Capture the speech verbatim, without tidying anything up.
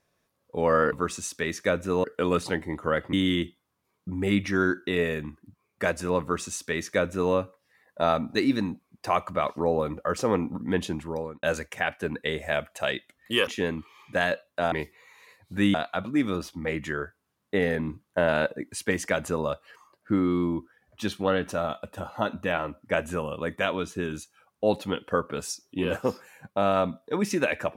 or versus Space Godzilla. A listener can correct me. He major in Godzilla versus Space Godzilla. Um, they even talk about Roland, or someone mentions Roland as a Captain Ahab type. Yeah. That, uh, I mean, the, uh, I believe it was Major in uh, Space Godzilla who just wanted to to hunt down Godzilla. Like that was his ultimate purpose, you yeah. know? Um, and we see that a couple